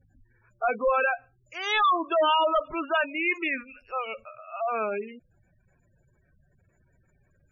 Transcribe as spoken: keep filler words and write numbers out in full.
Agora, eu dou aula pros animes. Ai.